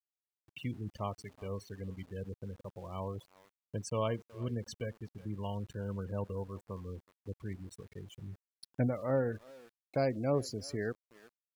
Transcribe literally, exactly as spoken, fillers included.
acutely toxic dose, they're going to be dead within a couple hours. And so I wouldn't expect it to be long-term or held over from the, the previous location. And our diagnosis here